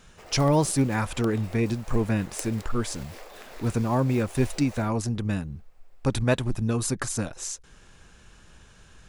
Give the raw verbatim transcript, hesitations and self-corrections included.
Charles soon after invaded Provence in person, with an army of fifty thousand men, but met with no success.